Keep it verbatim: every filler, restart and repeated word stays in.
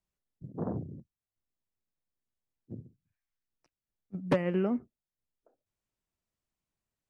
Bello.